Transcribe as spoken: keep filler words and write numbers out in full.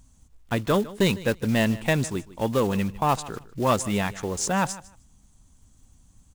I don't think that the man Kemsley, although an imposter, was the actual assassin.